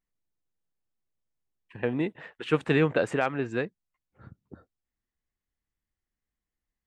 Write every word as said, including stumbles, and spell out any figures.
فاهمني؟ شفت ليهم تأثير عامل ازاي؟